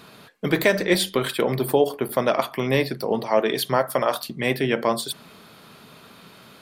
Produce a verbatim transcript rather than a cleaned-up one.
Een bekend ijsbrugje om de volgorde van de acht planeten te onthouden is maak van acht meter Japanse